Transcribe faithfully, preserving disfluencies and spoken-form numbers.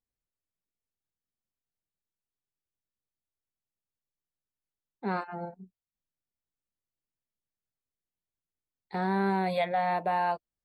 À, à vậy là bà